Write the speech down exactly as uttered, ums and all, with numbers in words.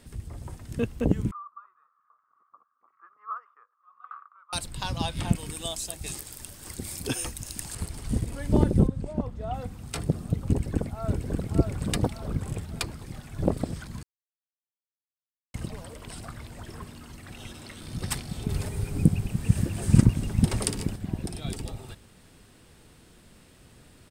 I paddled in the last second. Bring Michael as well, Joe. Oh, oh,